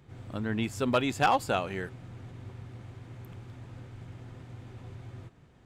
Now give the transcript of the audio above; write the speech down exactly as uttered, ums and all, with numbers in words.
underneath somebody's house out here.